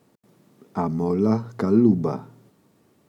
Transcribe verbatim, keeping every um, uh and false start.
Amolla Kaluba